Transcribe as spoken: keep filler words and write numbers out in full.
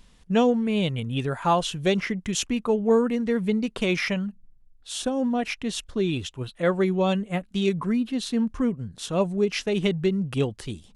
No man in either house ventured to speak a word in their vindication, so much displeased was every one at the egregious imprudence of which they had been guilty.